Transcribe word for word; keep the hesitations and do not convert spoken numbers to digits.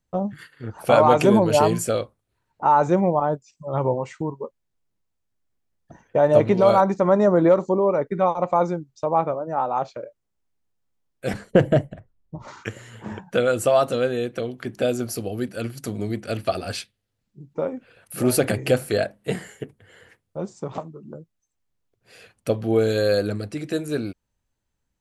اه. في او اماكن اعزمهم يا المشاهير عم، سوا. اعزمهم عادي وانا هبقى مشهور بقى. يعني طب اكيد لو انا و... عندي ثمانية مليار فولور اكيد هعرف اعزم سبعة ثمانية على العشاء يعني. تمام، سبعة تمانية، انت ممكن تعزم سبعمية ألف تمنمية ألف على العشاء. طيب فلوسك يعني. هتكفي يعني. بس الحمد لله. طب ولما تيجي تنزل